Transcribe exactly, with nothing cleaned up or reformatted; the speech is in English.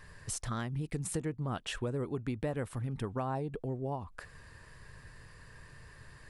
This time he considered much whether it would be better for him to ride or walk.